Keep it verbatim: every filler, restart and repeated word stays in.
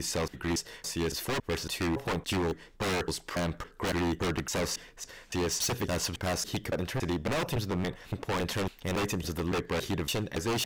Celsius degrees Celsius four versus two point zero per pram gravity per degree Celsius. Specific as surpassed heat cut intensity, but all terms of the main point in terms and late terms of the liquid heat of ionization